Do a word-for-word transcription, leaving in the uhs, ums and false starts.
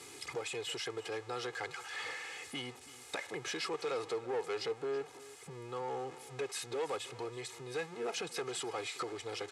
właśnie słyszymy te narzekania. I tak mi przyszło teraz do głowy, żeby no, decydować, bo nie, nie, nie zawsze chcemy słuchać kogoś narzekać.